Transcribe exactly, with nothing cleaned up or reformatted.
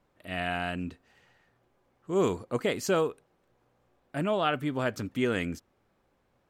And, ooh, okay, so I know a lot of people had some feelings.